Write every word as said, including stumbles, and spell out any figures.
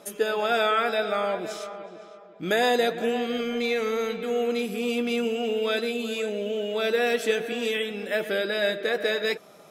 استوى على العرش ما لكم من دونه من ولي ولا شفيع أفلا تتذكرون